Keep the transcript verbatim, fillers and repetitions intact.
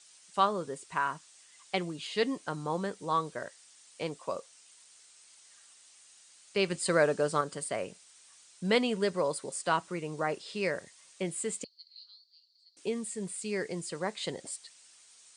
follow this path, and we shouldn't a moment longer, end quote. David Sirota goes on to say, many liberals will stop reading right here, insisting that Hawley is an insincere insurrectionist.